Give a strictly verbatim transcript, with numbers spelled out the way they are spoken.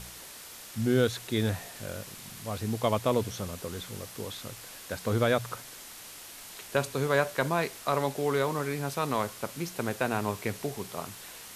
myöskin. Varsin mukavat aloitussanat oli sulla tuossa. Että tästä on hyvä jatkaa. Tästä on hyvä jatkaa. Mä, arvon kuulija, unohdin ihan sanoa, että mistä me tänään oikein puhutaan.